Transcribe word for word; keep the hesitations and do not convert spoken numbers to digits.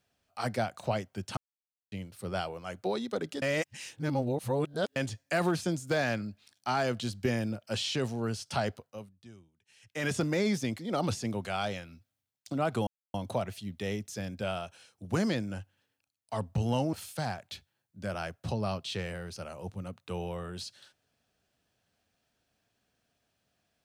I got quite the time for that one. Like, boy, you better get that. And ever since then, I have just been a chivalrous type of dude. And it's amazing. You know, I'm a single guy, and you know, I go on quite a few dates, and uh, women are blown fat that I pull out chairs, that I open up doors.